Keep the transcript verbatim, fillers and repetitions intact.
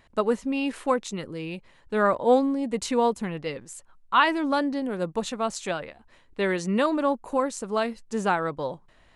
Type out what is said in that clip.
But with me, fortunately, there are only the two alternatives, either London or the bush of Australia. There is no middle course of life desirable.